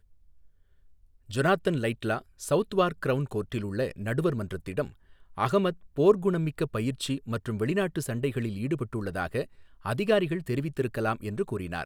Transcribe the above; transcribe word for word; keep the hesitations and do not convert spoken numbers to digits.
Jonathan லைட்லா Southwark crown கோர்ட்டில் உள்ள நடுவர் மன்றத்திடம், அகமத் போர்க்குணமிக்க பயிற்சி மற்றும் வெளிநாட்டு சண்டைகளில் ஈடுபட்டுள்ளதாக அதிகாரிகள் தெரிவித்திருக்கலாம் என்று கூறினார்.